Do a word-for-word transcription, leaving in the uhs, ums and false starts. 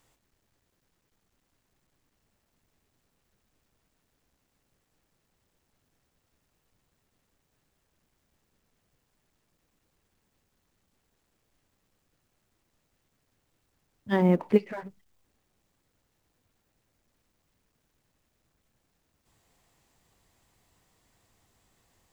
É complicado.